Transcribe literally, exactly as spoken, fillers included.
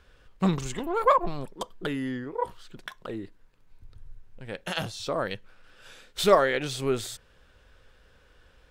Okay, sorry. Sorry, I just was